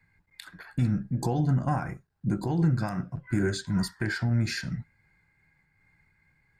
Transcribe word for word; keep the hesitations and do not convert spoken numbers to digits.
In "GoldenEye", the Golden Gun appears in a special mission.